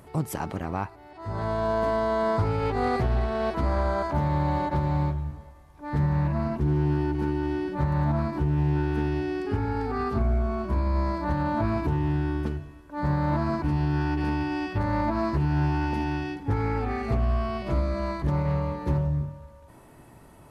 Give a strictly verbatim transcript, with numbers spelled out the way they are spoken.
od zaborava.